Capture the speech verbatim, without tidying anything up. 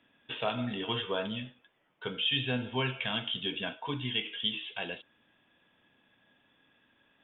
Deux femmes les rejoignent, comme Suzanne Voilquin qui devient codirectrice à la.